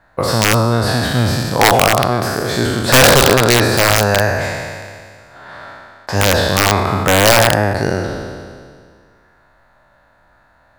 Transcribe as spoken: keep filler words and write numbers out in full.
Og sådan overraskende. Hvis jeg skulle tage ud af det, så havde jeg det havde jeg nok kunne bære.